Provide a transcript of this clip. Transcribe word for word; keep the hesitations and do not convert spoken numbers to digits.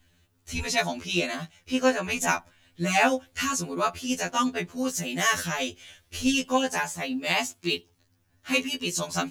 ที่ไม่ใช่ของพี่นะพี่ก็จะไม่จับแล้วถ้าสมมุติว่าพี่จะต้องไปพูดใส่หน้าใครพี่ก็จะใส่แมสปิดให้พี่ปิด สองถึงสาม